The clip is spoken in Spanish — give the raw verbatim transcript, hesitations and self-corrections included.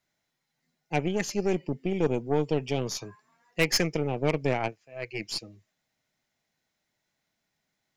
Había sido el pupilo de Walter Johnson, ex entrenador de Althea Gibson.